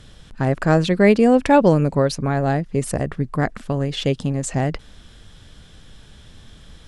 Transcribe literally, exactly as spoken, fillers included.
I have caused a great deal of trouble in the course of my life, he said, regretfully shaking his head.